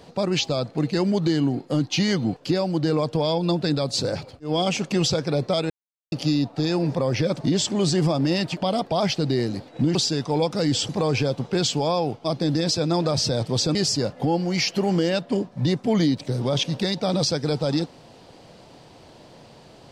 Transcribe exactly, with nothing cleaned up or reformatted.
para o Estado, porque o modelo antigo, que é o modelo atual, não tem dado certo. Eu acho que o secretário tem que ter um projeto exclusivamente para a pasta dele. Você coloca isso no projeto pessoal, a tendência é não dar certo. Você inicia como instrumento de política. Eu acho que quem está na secretaria